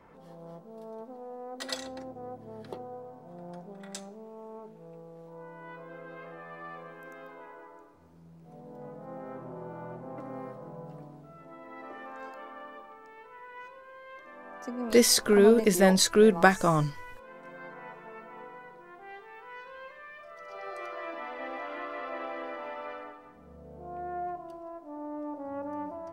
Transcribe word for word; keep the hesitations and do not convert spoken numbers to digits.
This screw is then screwed back on.